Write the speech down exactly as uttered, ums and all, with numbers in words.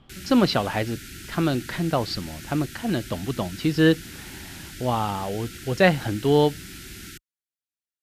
这么小的孩子，他们看到什么？他们看得懂不懂？其实，哇，我我在很多